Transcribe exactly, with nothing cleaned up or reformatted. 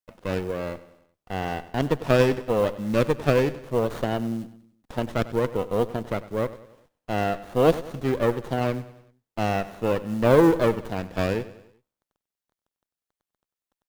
they were uh, underpaid or never paid for some contract work or all contract work, uh, forced to do overtime uh, for no overtime pay,